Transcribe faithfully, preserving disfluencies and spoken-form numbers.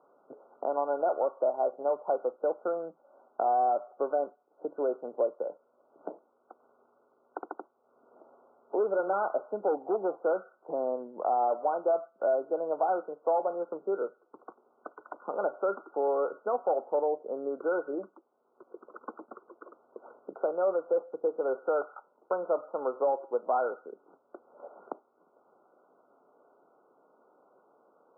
and on a network that has no type of filtering uh, to prevent situations like this. Believe it or not, a simple Google search can uh, wind up uh, getting a virus installed on your computer. I'm going to search for snowfall totals in New Jersey, because I know that this particular search brings up some results with viruses.